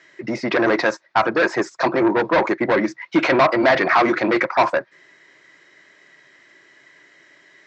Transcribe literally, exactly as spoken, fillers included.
D C generators. After this, his company will go broke if people are used. He cannot imagine how you can make a profit.